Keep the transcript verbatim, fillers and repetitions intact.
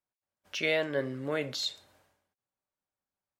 Gin and Moids.